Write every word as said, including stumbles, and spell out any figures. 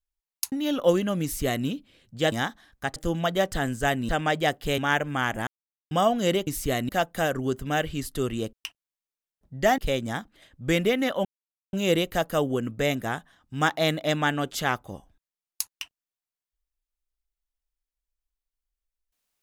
Daniel Owino Misiani, Janya, kata thum maja Tanzania, kata maja Kenya mar Mara, maong'ere Misiani kaka ruoth mar historia. Dan Kenya, bende ne ong'ere kaka wuon benga, ma en ema nochako.